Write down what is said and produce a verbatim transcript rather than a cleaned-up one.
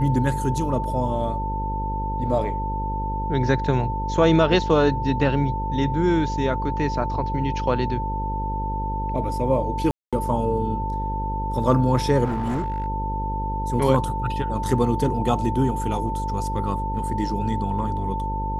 nuit de mercredi, on la prend à Imare. Exactement. Soit Imare, soit Dermi. Les deux, c'est à côté, c'est à trente minutes, je crois, les deux. Ah bah ça va. Au pire, enfin, on prendra le moins cher et le mieux. Si on trouve ouais. un truc pas cher, un très bon hôtel, on garde les deux et on fait la route. Tu vois, c'est pas grave. Et on fait des journées dans l'un et dans l'autre.